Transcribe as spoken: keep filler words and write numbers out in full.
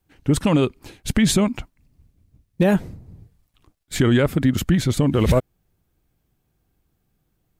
Du skriver ned, spis sundt. Ja. Siger du ja, fordi du spiser sundt, eller bare?